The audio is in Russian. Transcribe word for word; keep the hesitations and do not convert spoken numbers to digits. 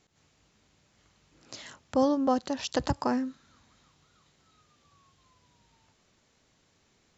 полубота что такое